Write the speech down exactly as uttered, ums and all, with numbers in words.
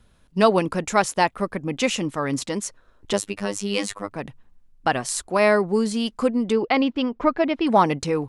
No one could trust that crooked magician, for instance, just because he is crooked. But a square woozy couldn't do anything crooked if he wanted to.